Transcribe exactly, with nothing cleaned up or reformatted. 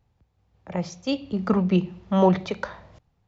расти и груби мультик